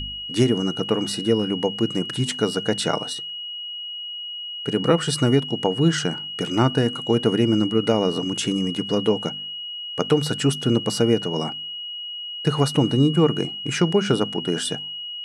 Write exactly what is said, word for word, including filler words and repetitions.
Дерево, на котором сидела любопытная птичка, закачалось. Перебравшись на ветку повыше, пернатая какое-то время наблюдала за мучениями диплодока, потом сочувственно посоветовала: «Ты хвостом-то не дергай, еще больше запутаешься.